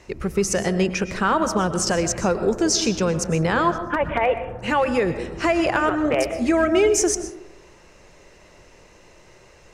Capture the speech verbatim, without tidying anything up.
Professor Anitra Carr was one of the study's co-authors. She joins me now. Hi, Kate. How are you? Hey, um, your immune system...